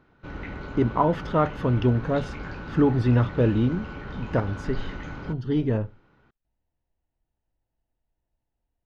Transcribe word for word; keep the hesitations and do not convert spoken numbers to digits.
Im Auftrag von Junkers flogen sie nach Berlin, Danzig und Riga.